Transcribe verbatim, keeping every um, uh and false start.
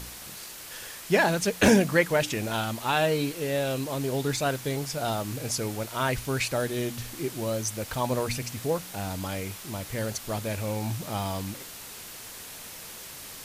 Yeah, that's a great question. Um, I am on the older side of things, um, and so when I first started, it was the Commodore sixty-four. Uh, my my parents brought that home. Um,